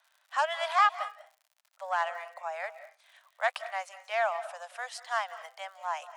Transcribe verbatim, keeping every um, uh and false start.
How did it happen? The latter inquired, recognizing Darryl for the first time in the dim light.